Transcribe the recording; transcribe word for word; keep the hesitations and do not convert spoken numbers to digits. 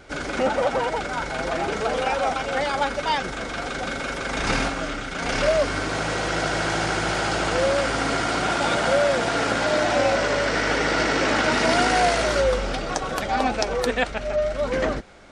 Bismillahirrahmanirrahim. Awas teman.